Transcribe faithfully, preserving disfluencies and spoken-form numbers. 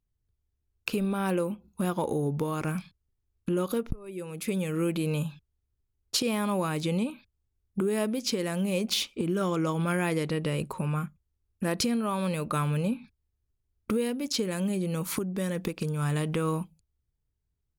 ki malo weko o bota loke pe oyumo cwinyo Rudy-ni. Ci en owaco ni dwe abicel angec iloko lok marac adada i koma. Latin romo ni ogamo ni dwe abicel angec no pud bene pe kinywala do.